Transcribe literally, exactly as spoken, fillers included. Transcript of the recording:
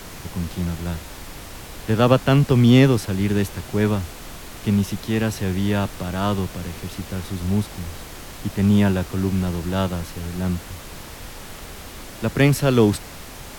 o con quién hablar. Le daba tanto miedo salir de esta cueva que ni siquiera se había parado para ejercitar sus músculos y tenía la columna doblada hacia adelante. La prensa lo